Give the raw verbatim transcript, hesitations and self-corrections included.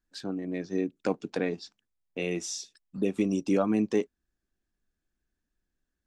Jackson en ese top tres es definitivamente